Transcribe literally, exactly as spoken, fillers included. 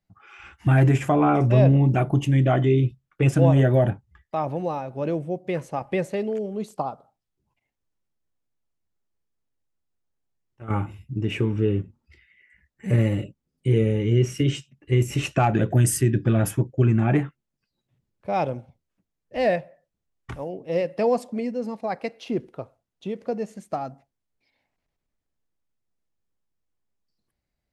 Mas deixa eu te falar, Sério? vamos dar continuidade aí. Pensa no aí Bora. agora. Tá, vamos lá. Agora eu vou pensar. Pensei no, no estado. Tá, deixa eu ver. É, é, esse, es- esse estado é conhecido pela sua culinária? Cara, é. Então, é, tem umas comidas, vamos falar, que é típica. Típica desse estado.